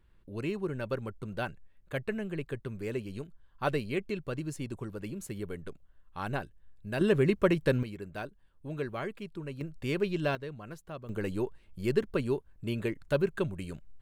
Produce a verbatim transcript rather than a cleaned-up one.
ஒரே ஒரு நபர் மட்டும் தான் கட்டணங்களைக் கட்டும் வேலையையும் அதை ஏட்டில் பதிவு செய்து கொள்வதையும் செய்ய வேண்டும், ஆனால் நல்ல வெளிப்படைத்தன்மை இருந்தால், உங்கள் வாழ்க்கைத் துணையின் தேவையில்லாத மனஸ்தாபங்களையோ எதிர்ப்பையோ நீங்கள் தவிர்க்க முடியும்.